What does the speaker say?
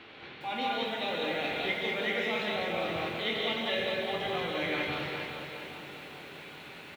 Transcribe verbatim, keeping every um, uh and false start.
पानी और ठंडा हो जाएगा, एक तो गले के साथ ठंडा होगा, एक पानी जाएगा और ठंडा हो जाएगा।